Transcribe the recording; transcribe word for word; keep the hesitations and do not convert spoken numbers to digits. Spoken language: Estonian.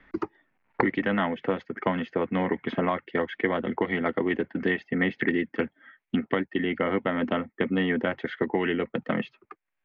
Kuigi tänavust aastat kaunistavad noorukese Laaki jaoks kevadel Kohilaga võidetud Eesti meistritiitel ning Balti liiga hõbemedal, peab neiu tähtsaks ka kooli lõpetamist.